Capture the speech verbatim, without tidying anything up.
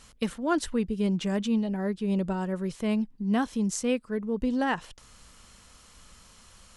If once we begin judging and arguing about everything, nothing sacred will be left.